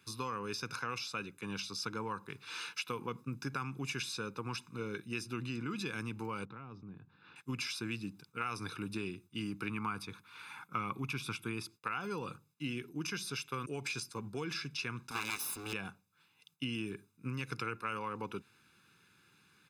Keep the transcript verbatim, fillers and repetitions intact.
Здорово, если это хороший садик, конечно, с оговоркой, что ты там учишься тому, что есть другие люди, они бывают разные, учишься видеть разных людей и принимать их, учишься, что есть правила, и учишься, что общество больше, чем твоя семья, и некоторые правила работают.